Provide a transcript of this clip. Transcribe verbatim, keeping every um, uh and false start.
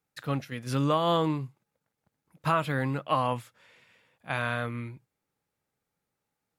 country. There's a long pattern of um,